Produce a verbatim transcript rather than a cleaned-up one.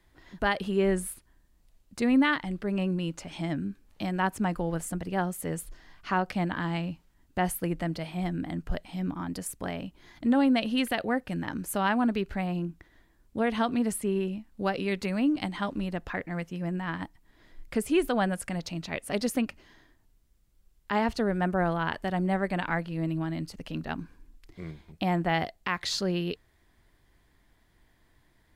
But he is doing that and bringing me to him. And that's my goal with somebody else, is how can I best lead them to him and put him on display, and knowing that he's at work in them. So I want to be praying, Lord, help me to see what you're doing and help me to partner with you in that, because he's the one that's going to change hearts. I just think I have to remember a lot that I'm never going to argue anyone into the kingdom. Mm-hmm. And that actually